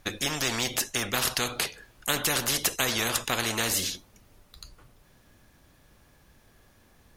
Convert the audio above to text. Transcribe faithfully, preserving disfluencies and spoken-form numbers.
Hindemith et Bartók, interdites ailleurs par les nazis.